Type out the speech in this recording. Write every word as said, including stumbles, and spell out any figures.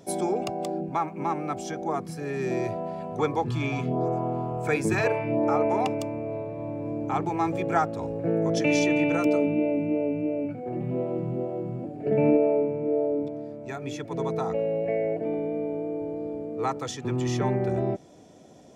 stół. Mam, mam na przykład yy, głęboki phaser albo, albo mam vibrato. Oczywiście vibrato. Ja mi się podoba tak. Lata siedemdziesiąte.